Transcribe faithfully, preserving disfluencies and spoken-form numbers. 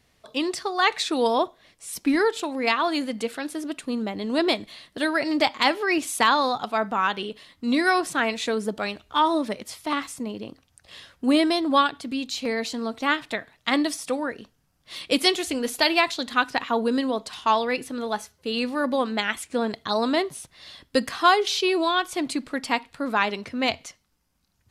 intellectual, spiritual reality of the differences between men and women that are written into every cell of our body. Neuroscience shows the brain, all of it. It's fascinating. Women want to be cherished and looked after. End of story. It's interesting. The study actually talks about how women will tolerate some of the less favorable masculine elements because she wants him to protect, provide, and commit.